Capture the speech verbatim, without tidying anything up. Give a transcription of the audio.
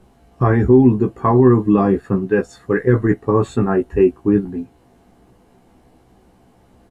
I hold the power of life and death for every person I take with me.